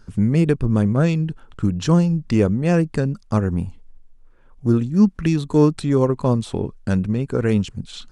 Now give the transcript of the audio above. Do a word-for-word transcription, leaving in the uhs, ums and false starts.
I've made up my mind to join the American Army. Will you please go to your consul and make arrangements